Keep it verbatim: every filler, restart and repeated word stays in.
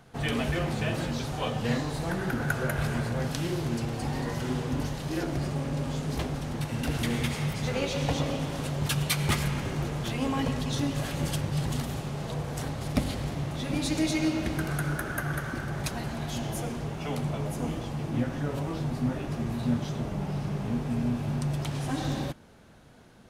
Где на первом сеансе бесплатно? Я ему звонил, да, я звонил, Живи, живи, живи. Живи, маленький, живи. Живи, живи, живи. Что он сказал? Я хотел положить, посмотреть, не знаю, что.